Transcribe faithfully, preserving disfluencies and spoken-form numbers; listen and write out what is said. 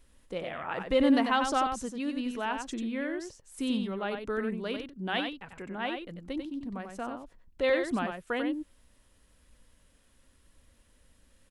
There, I've been in the house opposite you these last two years, seeing your light burning late night after night, and thinking to myself, there's my friend